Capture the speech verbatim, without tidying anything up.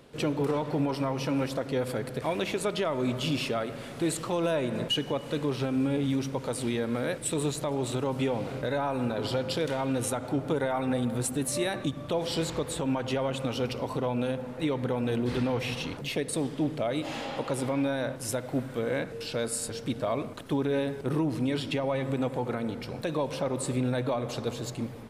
W ciągu roku można osiągnąć takie efekty, a one się zadziały i dzisiaj to jest kolejny przykład tego, że my już pokazujemy, co zostało zrobione. Realne rzeczy, realne zakupy, realne inwestycje i to wszystko, co ma działać na rzecz ochrony i obrony ludności. Dzisiaj są tutaj pokazywane zakupy przez szpital, który również działa jakby na pograniczu tego obszaru cywilnego, ale przede wszystkim